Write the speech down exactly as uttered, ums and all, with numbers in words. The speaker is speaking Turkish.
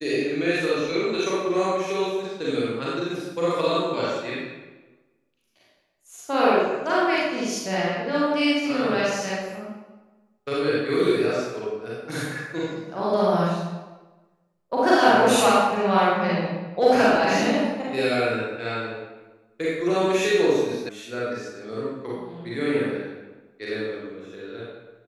İşte edinmeye çalışıyorum da çok durağan bir şey olsun istemiyorum. Hani dedim spora falan mı başlayayım? Spordan belli işte. Bir de onun diyetiyle Ha, uğraşacaksın. tabii yoruyor ya spor bir de. O da var. O kadar boş Yani vaktin var mı benim? O kadar. yani yani pek duran bir şey de olsun istemiyorum. Bir şeyler de istemiyorum. Çok Hı. biliyorsun ya beni. Gelemiyorum böyle şeylere.